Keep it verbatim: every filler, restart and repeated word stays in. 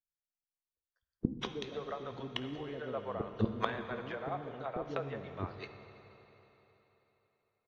Tutti dovranno contribuire lavorando, ma emergerà una razza di animali.